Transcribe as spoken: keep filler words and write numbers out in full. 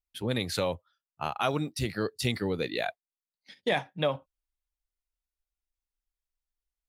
winning. So uh, I wouldn't tinker tinker with it yet. Yeah, no.